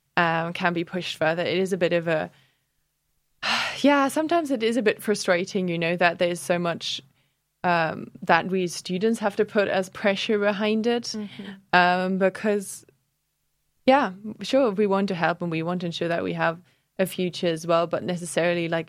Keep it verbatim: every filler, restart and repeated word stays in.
um, can be pushed further. It is a bit of a, yeah, sometimes it is a bit frustrating, you know, that there's so much um, that we students have to put as pressure behind it. Mm-hmm. Um, because, yeah, sure, we want to help and we want to ensure that we have a future as well, but necessarily like